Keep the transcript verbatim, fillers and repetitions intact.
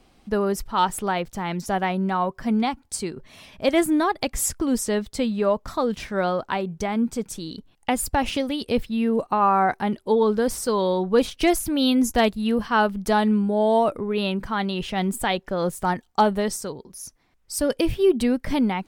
those past lifetimes that I now connect to. It is not exclusive to your cultural identity, especially if you are an older soul, which just means that you have done more reincarnation cycles than other souls. So if you do connect